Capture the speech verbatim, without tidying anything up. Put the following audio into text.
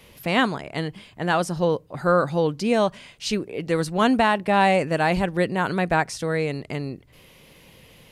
family. And and that was a whole her whole deal. She there was one bad guy that I had written out in my backstory, and and